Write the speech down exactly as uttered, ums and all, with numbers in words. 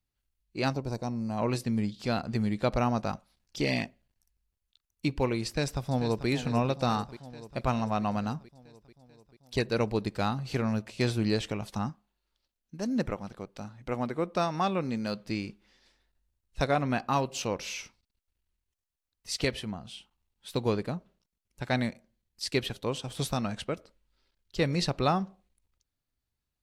οι άνθρωποι θα κάνουν όλες δημιουργικά, δημιουργικά πράγματα και οι υπολογιστές θα αυτοματοποιήσουν όλα τα επαναλαμβανόμενα και ρομποτικά, χειρονακτικές δουλειές και όλα αυτά, δεν είναι η πραγματικότητα. Η πραγματικότητα μάλλον είναι ότι θα κάνουμε outsource τη σκέψη μας στον κώδικα, θα κάνει τη σκέψη αυτός, αυτός θα είναι ο expert και εμείς απλά